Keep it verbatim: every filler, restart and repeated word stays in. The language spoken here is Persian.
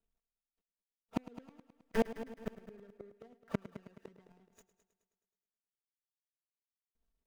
حالا قابل قدرت کار گرفته است.